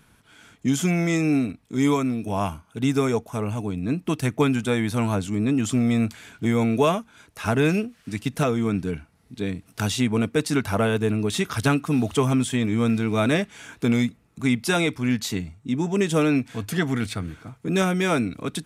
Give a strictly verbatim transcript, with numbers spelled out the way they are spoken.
유승민 의원과 리더 역할을 하고 있는 또 대권 주자의 위선을 가지고 있는 유승민 의원과 다른 이제 기타 의원들 이제 다시 이번에 배지를 달아야 되는 것이 가장 큰 목적 함수인 의원들 간의 어떤 의, 그 입장의 불일치 이 부분이 저는 어떻게 불일치합니까? 왜냐하면 어쨌든